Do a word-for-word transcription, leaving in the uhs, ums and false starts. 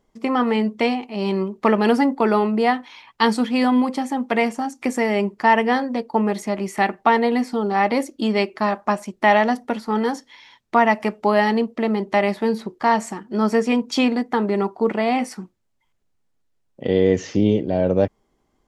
Últimamente, en, por lo menos en Colombia, han surgido muchas empresas que se encargan de comercializar paneles solares y de capacitar a las personas para que puedan implementar eso en su casa. No sé si en Chile también ocurre eso. Eh, sí, la verdad.